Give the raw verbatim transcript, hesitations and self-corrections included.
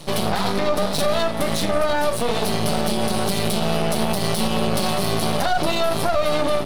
I feel the temperature rising, and the flame